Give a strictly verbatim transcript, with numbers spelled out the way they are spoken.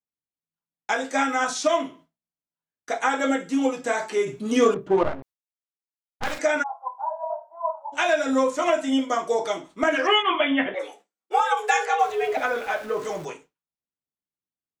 alkana son ka adama dingol ta ke niol tora alkana ala la lo fama tin banko kan mal'un man yahdimu molum dakamo tin ka ala lo fama boy